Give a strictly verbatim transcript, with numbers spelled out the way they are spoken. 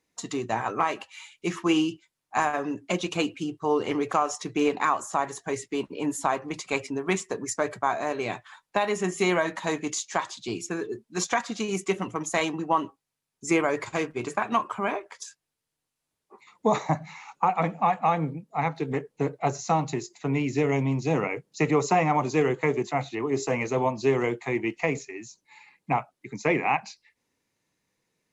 to do that. Like if we um, educate people in regards to being outside as opposed to being inside, mitigating the risk that we spoke about earlier, that is a zero COVID strategy. So the strategy is different from saying we want zero COVID. Is that not correct? Well, I, I, I'm, I have to admit that as a scientist, for me, zero means zero. So if you're saying I want a zero COVID strategy, what you're saying is I want zero COVID cases. Now, you can say that,